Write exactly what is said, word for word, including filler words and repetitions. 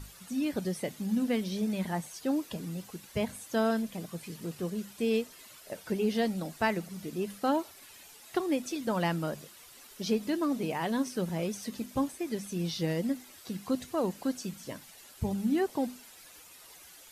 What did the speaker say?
dire de cette nouvelle génération qu'elle n'écoute personne, qu'elle refuse l'autorité, que les jeunes n'ont pas le goût de l'effort. Qu'en est-il dans la mode? J'ai demandé à Alain Soreille ce qu'il pensait de ces jeunes qu'il côtoie au quotidien, pour mieux comprendre